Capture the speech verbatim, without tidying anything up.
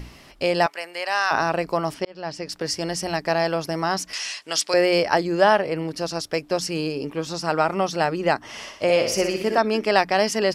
El aprender a, a reconocer las expresiones en la cara de los demás nos puede ayudar en muchos aspectos e incluso salvarnos la vida. Eh, se dice también que la cara es el